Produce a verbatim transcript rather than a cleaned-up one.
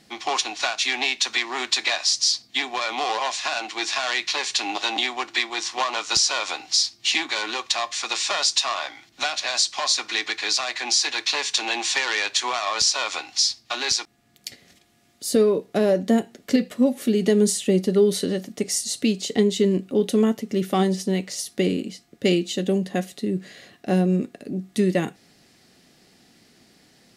important that you need to be rude to guests. You were more offhand with Harry Clifton than you would be with one of the servants. Hugo looked up for the first time. That is possibly because I consider Clifton inferior to our servants. Elizabeth. So uh, that clip hopefully demonstrated also that the text-to-speech engine automatically finds the next space, page. I don't have to um, do that.